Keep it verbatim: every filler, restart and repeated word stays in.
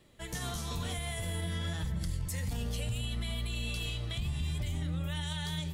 Till he came and he made it right.